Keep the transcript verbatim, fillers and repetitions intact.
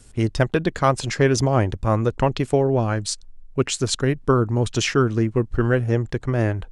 he attempted to concentrate his mind upon the twenty-four wives, which this great bird most assuredly would permit him to command.